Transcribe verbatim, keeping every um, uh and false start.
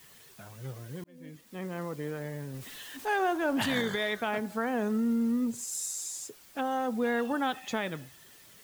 We'll do that. Hi, welcome to Very Fine Friends, uh, where we're not trying to